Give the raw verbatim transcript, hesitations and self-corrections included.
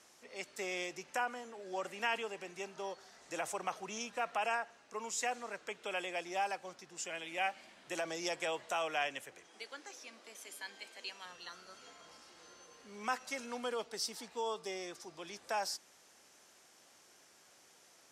este dictamen u ordinario, dependiendo de la forma jurídica, para pronunciarnos respecto a la legalidad, la constitucionalidad de la medida que ha adoptado la A N F P. ¿De cuánta gente cesante estaríamos hablando? Más que el número específico de futbolistas